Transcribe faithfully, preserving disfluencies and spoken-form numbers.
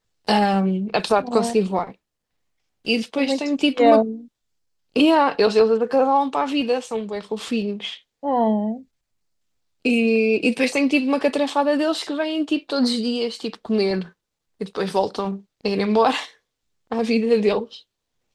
ahm, apesar de Oh, conseguir voar. E depois muito tenho tipo uma. fiel. Yeah, eles, eles acasalam para a vida, são bem fofinhos. Oh, E, e depois tenho tipo uma catrafada deles que vêm tipo todos os dias, tipo comer. E depois voltam a ir embora à vida deles.